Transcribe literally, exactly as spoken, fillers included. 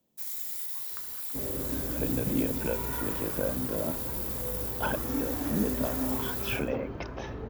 Findet ihr plötzliches Ende, als es Mitternacht schlägt.